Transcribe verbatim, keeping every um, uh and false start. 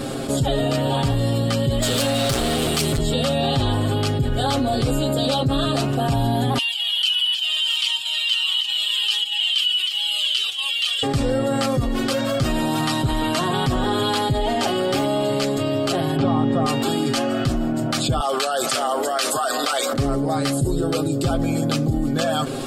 I'ma listen to your mind. Alright, alright, right, like, alright, fool, you really got me in the mood now.